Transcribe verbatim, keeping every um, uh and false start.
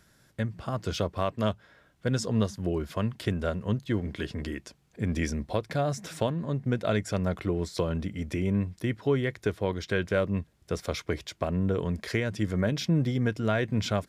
empathischer Partner, wenn es um das Wohl von Kindern und Jugendlichen geht. In diesem Podcast von und mit Alexander Kloß sollen die Ideen, die Projekte vorgestellt werden. Das verspricht spannende und kreative Menschen, die mit Leidenschaft